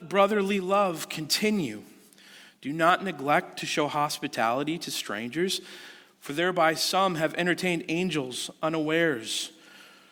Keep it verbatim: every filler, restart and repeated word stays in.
brotherly love continue. Do not neglect to show hospitality to strangers, for thereby some have entertained angels unawares.